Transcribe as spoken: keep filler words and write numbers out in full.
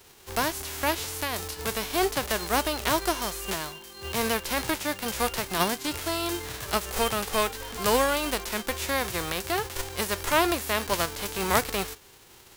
Bust fresh scent with a hint of that rubbing alcohol smell. And their temperature control technology claim of quote-unquote lowering the temperature of your makeup is a prime example of taking marketing